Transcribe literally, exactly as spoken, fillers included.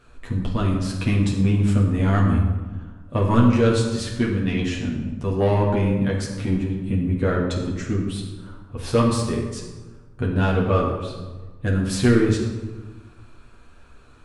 Complaints came to me from the army of unjust discrimination, the law being executed in regard to the troops of some states, but not of others, and of serious